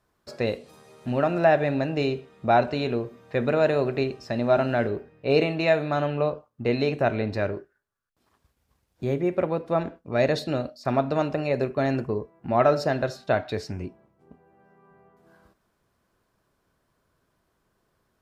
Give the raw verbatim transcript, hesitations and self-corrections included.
వస్తే మూడు వందల యాభై మంది భారతీయులు ఫిబ్రవరి ఒకటి శనివారం నాడు ఎయిర్ ఇండియా విమానంలో ఢిల్లీకి తరలించారు. ఏపీ ప్రభుత్వం వైరస్ను సమర్థవంతంగా ఎదుర్కొనేందుకు మోడల్ సెంటర్స్ స్టార్ట్ చేసింది.